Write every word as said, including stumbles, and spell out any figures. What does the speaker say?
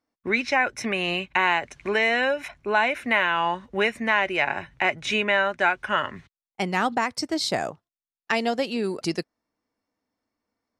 reach out to me at livelifenowwithnadia at gmail dot com. And now back to the show. I know that you do the